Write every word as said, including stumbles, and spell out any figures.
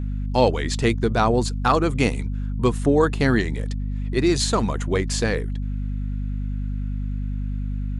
Always take the bowels out of game before carrying it. It is so much weight saved.